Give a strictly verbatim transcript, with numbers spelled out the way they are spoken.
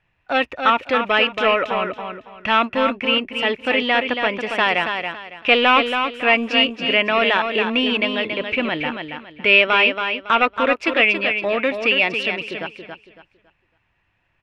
Earth After Bite Roll-On, Dhampur green സൾഫറില്ലാത്ത പഞ്ചസാര, Kellogg's crunchy granola എന്നീ ഇനങ്ങൾ ലഭ്യമല്ല. ദയവായി അവ കുറച്ചു കഴിഞ്ഞ് ഓർഡർ ചെയ്യാൻ ശ്രമിക്കുക.